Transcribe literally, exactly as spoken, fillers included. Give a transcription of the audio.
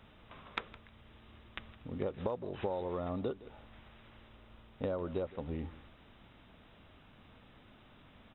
We got bubbles all around it. Yeah, we're definitely